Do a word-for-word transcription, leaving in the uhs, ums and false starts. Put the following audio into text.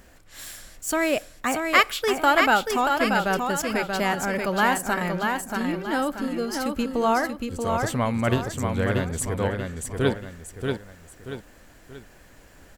Sorry, I Sorry, actually I thought actually about talking thought about, about this quick chat article last time. Last time. Do you know who those two people are? 実は私もあんまり存じ上げないんですけど、とりあえず